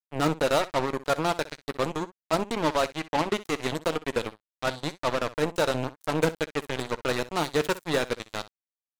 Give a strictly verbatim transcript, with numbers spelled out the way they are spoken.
ನಂತರ ಅವರು ಕರ್ನಾಟಕಕ್ಕೆ ಬಂದು ಅಂತಿಮವಾಗಿ ಪಾಂಡಿಚೇರಿಯನ್ನು ತಲುಪಿದರು. ಅಲ್ಲಿ ಅವರ ಫ್ರೆಂಚರನ್ನು ಸಂಘರ್ಷಕ್ಕೆ ಸೆಳೆಯುವ ಪ್ರಯತ್ನ ಯಶಸ್ವಿಯಾಗಲಿಲ್ಲ.